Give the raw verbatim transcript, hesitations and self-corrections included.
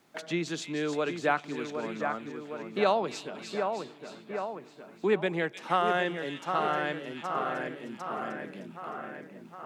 Jesus knew what exactly was going on. He always does. He always does. He always does. We have been here time and time and time and time again.